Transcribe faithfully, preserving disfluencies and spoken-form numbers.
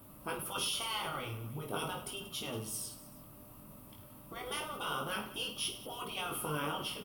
and for sharing with other teachers. Remember that each audio file should